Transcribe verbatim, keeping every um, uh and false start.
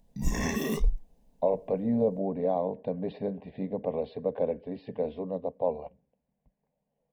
El període boreal també s'identifica per la seva característica zona de pol·len.